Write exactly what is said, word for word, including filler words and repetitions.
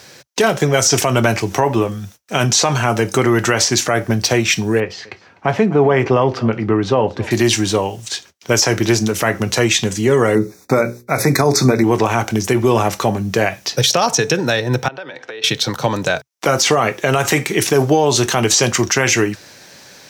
Yeah, I think that's the fundamental problem. And somehow they've got to address this fragmentation risk. I think the way it'll ultimately be resolved, if it is resolved, let's hope it isn't the fragmentation of the euro, but I think ultimately what will happen is they will have common debt. They started, didn't they? In the pandemic, they issued some common debt. That's right. And I think if there was a kind of central treasury,